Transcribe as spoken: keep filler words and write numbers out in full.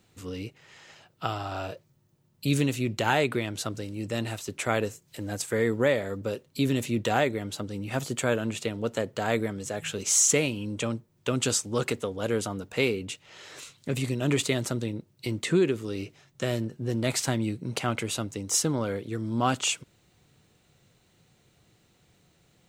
Uh, even if you diagram something, you then have to try to, and that's very rare, but even if you diagram something, you have to try to understand what that diagram is actually saying. Don't, don't just look at the letters on the page. If you can understand something intuitively, then the next time you encounter something similar, you're much